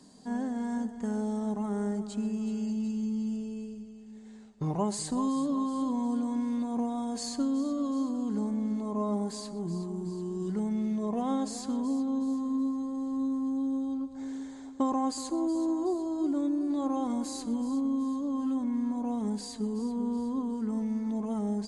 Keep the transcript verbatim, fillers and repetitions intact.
رسول رسول رسول رسول رسول رسول رسول رسول